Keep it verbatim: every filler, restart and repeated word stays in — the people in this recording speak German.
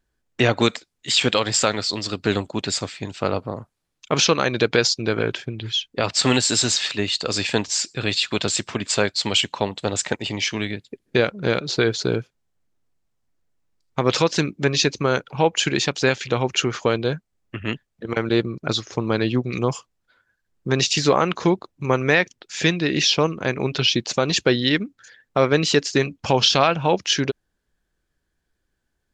Ja gut, ich würde auch nicht sagen, dass unsere Bildung gut ist auf jeden Fall, aber Aber schon eine der besten der Welt, finde ich. ja, zumindest ist es Pflicht. Also ich finde es richtig gut, dass die Polizei zum Beispiel kommt, wenn das Kind nicht in die Schule geht. Ja, ja, safe, safe. Aber trotzdem, wenn ich jetzt mal Hauptschule, ich habe sehr viele Hauptschulfreunde Mhm. in meinem Leben, also von meiner Jugend noch. Wenn ich die so angucke, man merkt, finde ich schon einen Unterschied. Zwar nicht bei jedem, aber wenn ich jetzt den pauschal Hauptschüler